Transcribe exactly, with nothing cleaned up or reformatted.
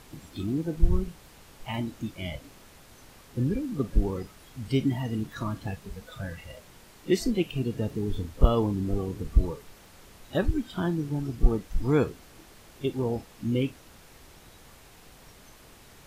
the beginning of the board and at the end. The middle of the board didn't have any contact with the cutter head. This indicated that there was a bow in the middle of the board. Every time we run the board through, it will make